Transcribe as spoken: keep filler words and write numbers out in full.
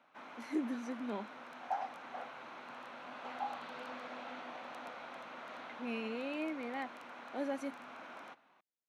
Entonces no. ¿Qué? Me da. O sea, si